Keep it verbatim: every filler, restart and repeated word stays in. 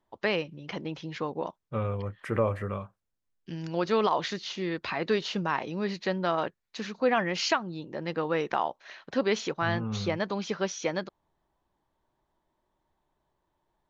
宝贝，你肯定听说过。嗯，我知道知道。嗯，我就老是去排队去买，因为是真的就是会让人上瘾的那个味道。我特别喜欢甜嗯，的东西和咸的东